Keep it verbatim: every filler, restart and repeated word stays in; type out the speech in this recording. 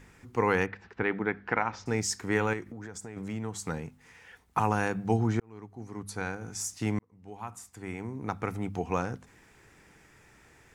projekt, který bude krásnej, skvělej, úžasnej, výnosnej. Ale bohužel ruku v ruce s tím bohatstvím na první pohled